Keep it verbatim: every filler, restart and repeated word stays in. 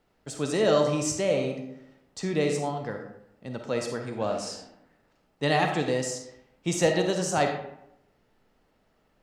was ill, he stayed two days longer in the place where he was. Then after this, he said to the disciples,